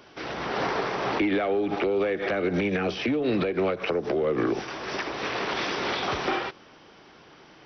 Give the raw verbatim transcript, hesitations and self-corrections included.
y la autodeterminación de nuestro pueblo.